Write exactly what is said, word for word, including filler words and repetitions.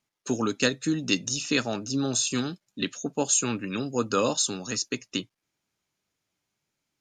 Pour le calcul des différentes dimensions, les proportions du nombre d'or sont respectées.